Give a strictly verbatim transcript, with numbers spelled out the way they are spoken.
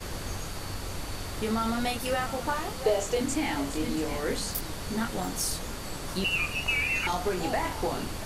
Your mama make you apple pie? Best in town. Did yours? Not once. You, I'll bring you back one.